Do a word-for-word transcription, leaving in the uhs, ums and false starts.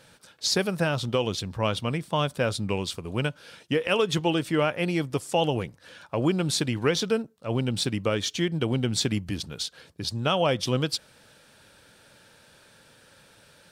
seven thousand dollars in prize money, five thousand dollars for the winner. You're eligible if you are any of the following: a Wyndham City resident, a Wyndham City-based student, a Wyndham City business. There's no age limits.